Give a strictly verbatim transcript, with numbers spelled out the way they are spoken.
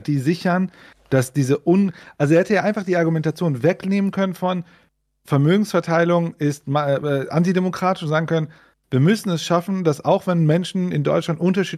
die sichern, dass diese un... Also er hätte ja einfach die Argumentation wegnehmen können von Vermögensverteilung ist äh, antidemokratisch und sagen können, wir müssen es schaffen, dass auch wenn Menschen in Deutschland unterschiedliche